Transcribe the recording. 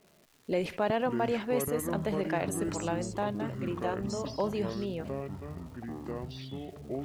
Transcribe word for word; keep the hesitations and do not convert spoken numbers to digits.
Le dispararon Le varias dispararon veces antes de caerse por la ventana, gritando "¡Oh Dios mío!